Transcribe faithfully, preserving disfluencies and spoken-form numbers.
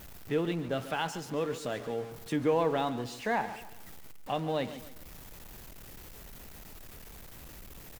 building the fastest motorcycle to go around this track. I'm like,